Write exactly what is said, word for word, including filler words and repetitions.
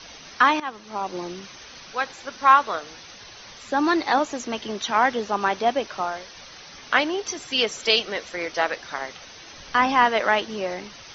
I have a problem. What's the problem? Someone else is making charges on my debit card. I need to see a statement for your debit card. I have it right here.